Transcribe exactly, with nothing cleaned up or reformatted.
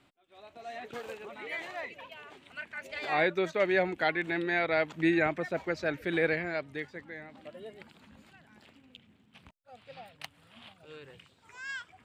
आए दोस्तों, अभी हम काटी डैम में और अभी यहाँ पर सबके सेल्फी ले रहे हैं। आप देख सकते हैं यहाँ पर।